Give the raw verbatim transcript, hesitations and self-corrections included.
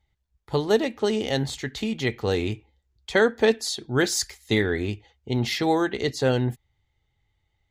Politically and strategically, Tirpitz's risk theory ensured its own.